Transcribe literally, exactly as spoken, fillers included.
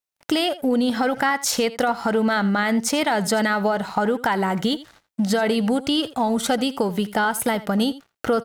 ले उनीहरूका क्षेत्रहरूमा मान्छे र जनावरहरूका लागि जडीबुटी औषधिको विकासलाई पनि